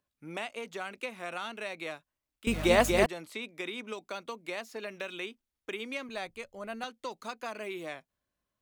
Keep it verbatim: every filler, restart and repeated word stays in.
ਮੈਂ ਇਹ ਜਾਣ ਕੇ ਹੈਰਾਨ ਰਹਿ ਗਿਆ ਕਿ ਗੈਸ ਏਜੰਸੀ ਗ਼ਰੀਬ ਲੋਕਾਂ ਤੋਂ ਗੈਸ ਸਿਲੰਡਰ ਲਈ ਪ੍ਰੀਮੀਅਮ ਲੈ ਕੇ ਉਨ੍ਹਾਂ ਨਾਲ ਧੋਖਾ ਕਰ ਰਹੀ ਹੈ।